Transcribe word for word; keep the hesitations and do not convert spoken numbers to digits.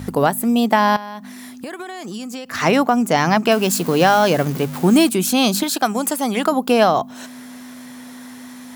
고맙습니다. 여러분은 이은지의 가요광장 함께하고 계시고요. 여러분들이 보내주신 실시간 문자사연 읽어볼게요.